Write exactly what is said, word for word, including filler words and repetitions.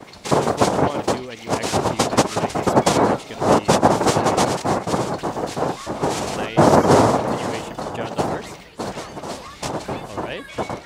what you want to do and you execute it, like, it's going to be a nice continuation from John Numbers. Alright.